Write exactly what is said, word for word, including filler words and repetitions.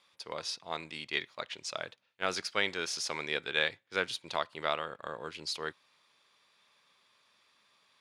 to us on the data collection side. And I was explaining to this to someone the other day because I've just been talking about our, our origin story.